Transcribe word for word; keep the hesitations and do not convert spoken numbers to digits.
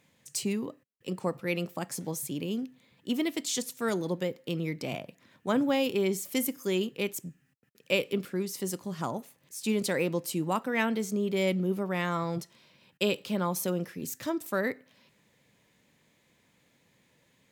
Two, incorporating flexible seating, even if it's just for a little bit in your day. One way is physically, it's it improves physical health. Students are able to walk around as needed, move around. It can also increase comfort.